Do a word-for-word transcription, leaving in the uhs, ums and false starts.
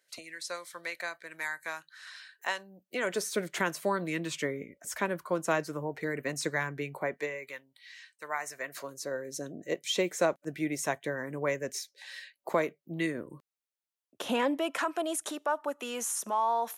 or so for makeup in America, and, you know, just sort of transform the industry. It's kind of coincides with the whole period of Instagram being quite big and the rise of influencers, and it shakes up the beauty sector in a way that's quite new. Can big companies keep up with these small